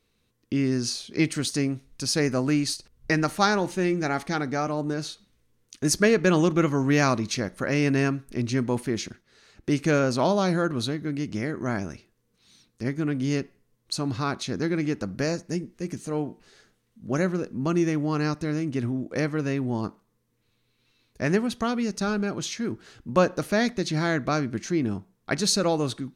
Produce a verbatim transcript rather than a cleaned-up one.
is interesting, to say the least. And the final thing that I've kind of got on this, this may have been a little bit of a reality check for A and M and Jimbo Fisher, because all I heard was they're going to get Garrett Riley. They're going to get some hot shit. They're going to get the best. They they could throw whatever money they want out there. They can get whoever they want. And there was probably a time that was true. But the fact that you hired Bobby Petrino, I just said all those